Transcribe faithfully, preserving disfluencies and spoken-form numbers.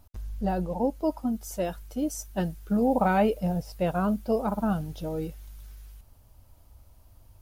La grupo koncertis en pluraj Esperanto-aranĝoj.